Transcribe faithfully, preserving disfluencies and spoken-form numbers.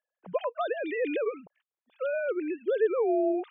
بالنسبة لي